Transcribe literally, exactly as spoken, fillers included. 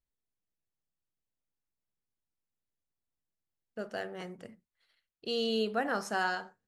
Totalmente. Y bueno, o sea.